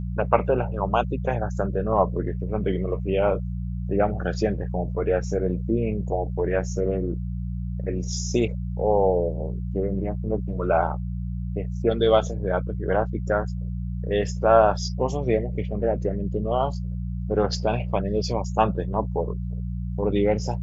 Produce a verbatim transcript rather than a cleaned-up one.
la parte de las neumáticas es bastante nueva porque estas son tecnologías, digamos, recientes, como podría ser el P I N, como podría ser el, el S I G, o que vendría siendo como la gestión de bases de datos geográficas. Estas cosas, digamos, que son relativamente nuevas, pero están expandiéndose bastante, ¿no? Por, por diversas